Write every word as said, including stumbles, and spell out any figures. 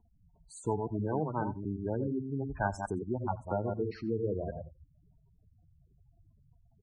صبحونه و همسوزایی میتونه خستگی هفته رو به شوره ببره.